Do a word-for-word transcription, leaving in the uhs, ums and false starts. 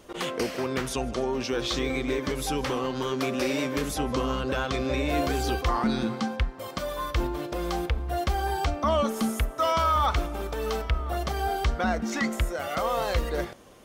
Eu punem som gojo, eu chego e levo im suban, mami levo im suban, darling levo im suban. Oh, star! Magic sound.